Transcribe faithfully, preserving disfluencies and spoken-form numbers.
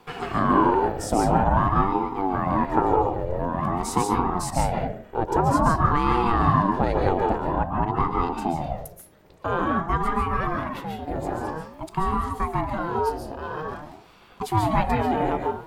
It's really